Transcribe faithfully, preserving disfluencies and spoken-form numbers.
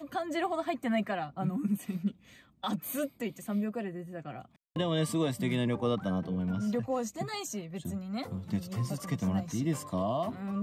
感じるほど入ってないから、あの温泉に。熱って言ってさんびょうくらい出てたから。でもね、すごい素敵な旅行だったなと思います。旅行してないし、別にね。で、点数つけてもらっていいですか？うん